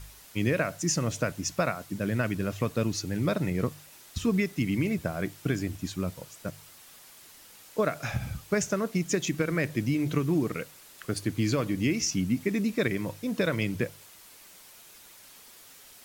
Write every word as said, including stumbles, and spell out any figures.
I razzi sono stati sparati dalle navi della flotta russa nel Mar Nero su obiettivi militari presenti sulla costa. Ora, questa notizia ci permette di introdurre questo episodio di Aesidi che dedicheremo interamente